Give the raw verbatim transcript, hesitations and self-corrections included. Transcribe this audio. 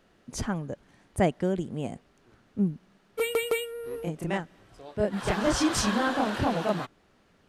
唱的在歌里面，嗯，哎、欸，怎么样？不，你讲个心情啊，干嘛看我干嘛？